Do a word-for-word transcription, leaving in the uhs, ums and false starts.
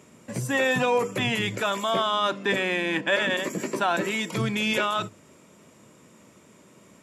से रोटी कमाते हैं सारी दुनिया